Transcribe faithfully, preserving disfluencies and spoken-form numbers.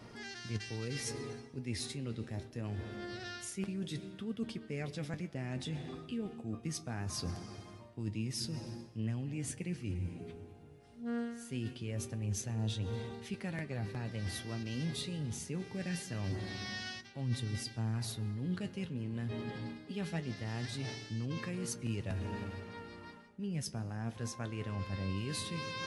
Depois, o destino do cartão seria o de tudo que perde a validade e ocupa espaço. Por isso, não lhe escrevi. Sei que esta mensagem ficará gravada em sua mente e em seu coração, onde o espaço nunca termina e a validade nunca expira. Minhas palavras valerão para este